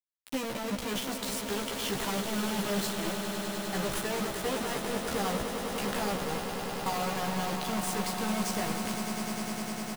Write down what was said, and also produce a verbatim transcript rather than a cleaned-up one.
Came invitations to speak at Chicago University and the fortnightly club, Chicago, all around nineteen sixty and seventy.